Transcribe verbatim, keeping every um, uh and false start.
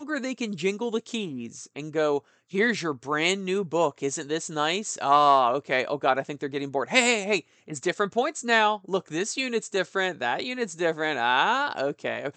longer they can jingle the keys and go, here's your brand new book. Isn't this nice? Ah, okay. Oh God, I think they're getting bored. Hey, hey, hey, it's different points now. Look, this unit's different. That unit's different. Ah, okay.